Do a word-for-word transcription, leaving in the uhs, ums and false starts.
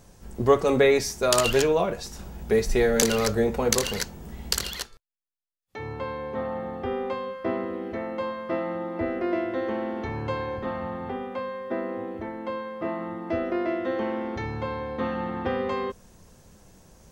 Brooklyn-based uh, visual artist, based here in uh, Greenpoint, Brooklyn.